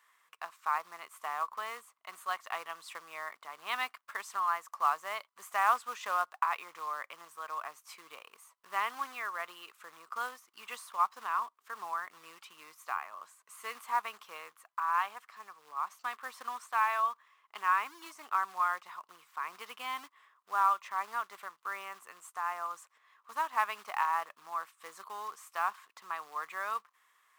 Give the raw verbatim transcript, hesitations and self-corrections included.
a five-minute style quiz, and select items from your dynamic, personalized closet. The styles will show up at your door in as little as two days. Then when you're ready for new clothes, you just swap them out for more new-to-you styles. Since having kids, I have kind of lost my personal style, and I'm using Armoire to help me find it again while trying out different brands and styles without having to add more physical stuff to my wardrobe.